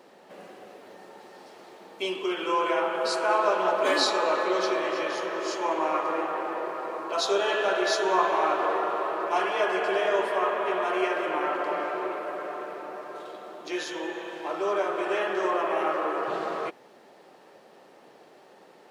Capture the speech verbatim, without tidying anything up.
In quell'ora stavano presso la croce di Gesù, sua madre, la sorella di sua madre, Maria di Cleofa e Maria di Marta. Gesù, allora vedendo la madre,